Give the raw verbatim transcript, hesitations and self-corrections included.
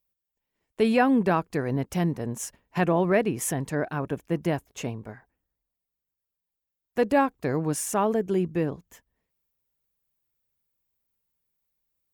The young doctor in attendance had already sent her out of the death chamber. The doctor was solidly built.